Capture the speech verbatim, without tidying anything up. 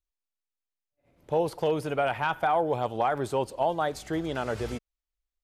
Polls close in about a half hour. We'll have live results all night streaming on our W.